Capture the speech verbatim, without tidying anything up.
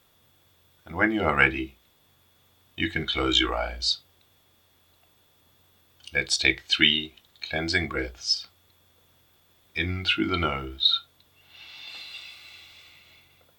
And when you are ready, you can close your eyes. Let's take three cleansing breaths in through the nose